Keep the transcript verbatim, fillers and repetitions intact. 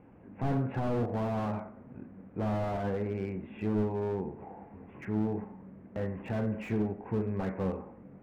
番超花来修chu and Chan Chu Kun Michael.